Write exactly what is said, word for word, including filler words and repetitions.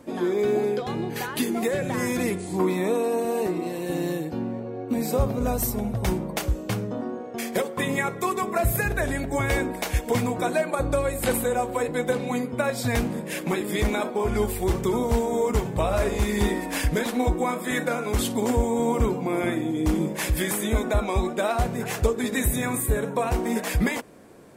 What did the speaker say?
Kingeliriku, yeah, yeah. Mas ouve lá só um pouco. Eu tinha tudo pra ser delinquente, pois no Calemba dois essa era a vibe de muita gente. Mas vi na bolha o futuro, pai, mesmo com a vida no escuro, mãe. Vizinho da maldade, todos diziam ser bate.